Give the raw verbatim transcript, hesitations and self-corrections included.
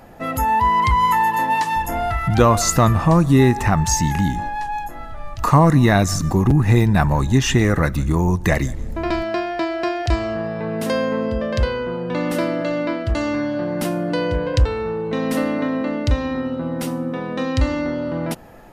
داستان‌های تمثیلی، کاری از گروه نمایش رادیو دری.